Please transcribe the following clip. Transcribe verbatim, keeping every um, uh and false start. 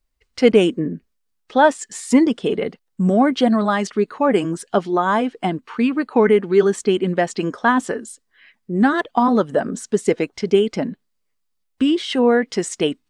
to Dayton, plus syndicated, more generalized recordings of live and pre-recorded real estate investing classes, not all of them specific to Dayton. Be sure to stay